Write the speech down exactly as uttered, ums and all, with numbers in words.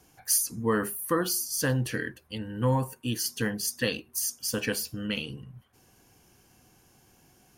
attacks were first centered in northeastern states such as Maine.